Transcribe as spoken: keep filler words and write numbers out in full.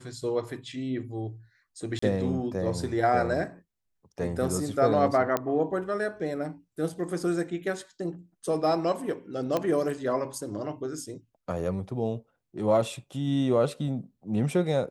professor efetivo, Tem, substituto, tem, auxiliar, tem. né? Tem, Então, tem duas se dá numa diferenças. vaga boa, pode valer a pena. Tem uns professores aqui que acho que tem só dá nove, ho- nove horas de aula por semana, uma coisa assim. Aí é muito bom. Eu acho que, eu acho que mesmo se eu ganhar,